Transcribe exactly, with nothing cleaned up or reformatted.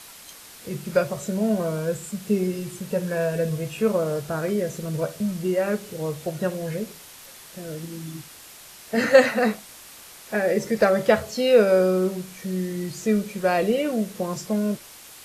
Et puis bah forcément, euh, si t'es, si t'aimes la, la nourriture, euh, Paris, euh, c'est l'endroit idéal pour, pour bien manger. Euh, euh, est-ce que t'as un quartier euh, où tu sais où tu vas aller ou pour l'instant